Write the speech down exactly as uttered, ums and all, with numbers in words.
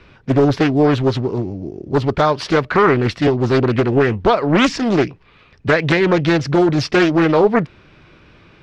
the Golden State Warriors was was without Steph Curry, and they still was able to get a win. But recently, that game against Golden State went over.